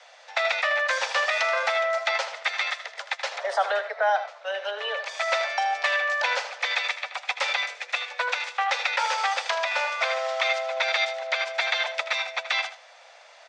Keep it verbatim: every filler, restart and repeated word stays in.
Ini sambil kita keliling-keliling yuk.